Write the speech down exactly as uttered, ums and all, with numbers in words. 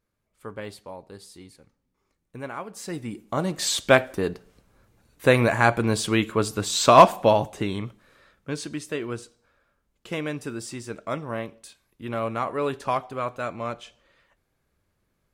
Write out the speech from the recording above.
for baseball this season. And then I would say the unexpected thing that happened this week was the softball team. Mississippi State was came into the season unranked, you know, not really talked about that much.